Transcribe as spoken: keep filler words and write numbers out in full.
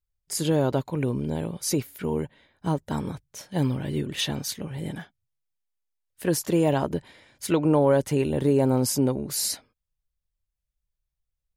röda kolumner och siffror, allt annat än några julkänslor i henne. Frustrerad slog Nora till renens nos.